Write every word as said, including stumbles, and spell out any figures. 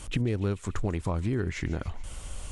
She may have lived for twenty-five years, you know.